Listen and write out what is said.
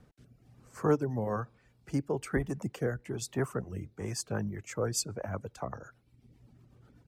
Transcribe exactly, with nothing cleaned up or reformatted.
Furthermore, people treated the characters differently based on your choice of avatar.